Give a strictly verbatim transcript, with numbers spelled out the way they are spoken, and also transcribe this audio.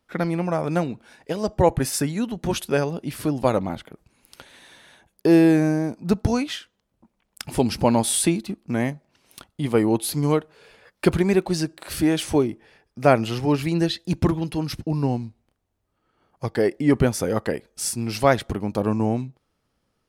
que era a minha namorada. Não, ela própria saiu do posto dela e foi levar a máscara. Uh, depois fomos para o nosso sítio, né? E veio outro senhor que a primeira coisa que fez foi dar-nos as boas-vindas e perguntou-nos o nome. Ok? E eu pensei, ok, se nos vais perguntar o nome,